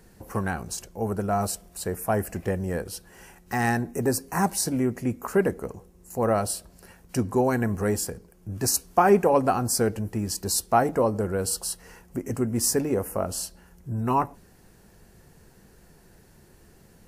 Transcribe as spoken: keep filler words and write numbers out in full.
pronounced over the last, say, five to ten years. And it is absolutely critical for us to go and embrace it. Despite all the uncertainties, despite all the risks, it would be silly of us not